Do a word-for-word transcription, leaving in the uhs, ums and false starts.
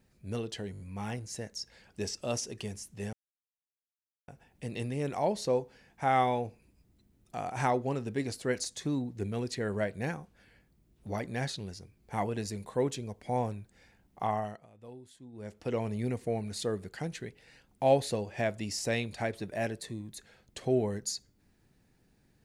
military mindsets, this us against them. And and then also how uh, how one of the biggest threats to the military right now, white nationalism, how it is encroaching upon our uh, those who have put on a uniform to serve the country, also have these same types of attitudes towards